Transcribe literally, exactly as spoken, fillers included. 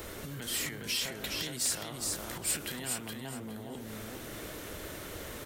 Monsieur Jacques Pélissard pour soutenir l'amendement numéro